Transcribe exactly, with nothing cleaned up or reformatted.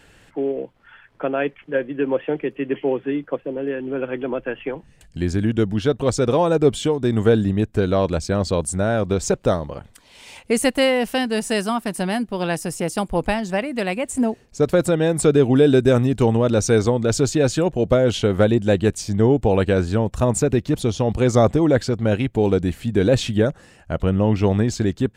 pour connaître l'avis de motion qui a été déposé concernant les nouvelles réglementations. Les élus de Bougette procéderont à l'adoption des nouvelles limites lors de la séance ordinaire de septembre. Et c'était fin de saison, fin de semaine pour l'association Propage Vallée de la Gatineau. Cette fin de semaine se déroulait le dernier tournoi de la saison de l'association Propage Vallée de la Gatineau. Pour l'occasion, trente-sept équipes se sont présentées au Lac Sainte-Marie pour le défi de l'Achigan. Après une longue journée, c'est l'équipe